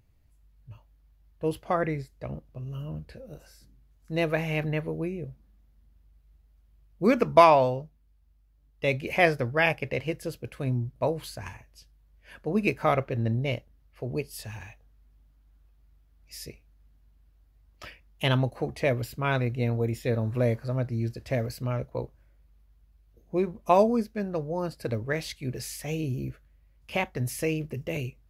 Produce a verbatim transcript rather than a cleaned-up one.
No. Those parties don't belong to us. Never have, never will. We're the ball that has the racket that hits us between both sides. But we get caught up in the net for which side? You see. And I'm going to quote Tavis Smiley again, what he said on Vlad, because I'm going to have to use the Tavis Smiley quote. We've always been the ones to the rescue to save. Captain saved the day.